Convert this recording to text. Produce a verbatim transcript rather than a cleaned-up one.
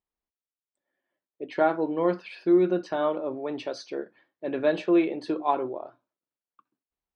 It traveled north through the town of Winchester and eventually into Ottawa.